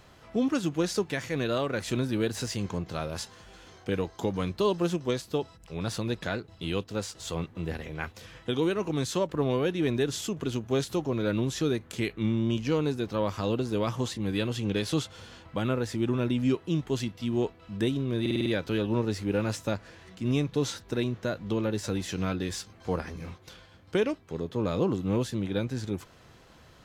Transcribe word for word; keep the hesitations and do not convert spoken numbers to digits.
Un presupuesto que ha generado reacciones diversas y encontradas. Pero como en todo presupuesto, unas son de cal y otras son de arena. El gobierno comenzó a promover y vender su presupuesto con el anuncio de que millones de trabajadores de bajos y medianos ingresos van a recibir un alivio impositivo de inmediato y algunos recibirán hasta quinientos treinta dólares adicionales por año. Pero, por otro lado, los nuevos inmigrantes y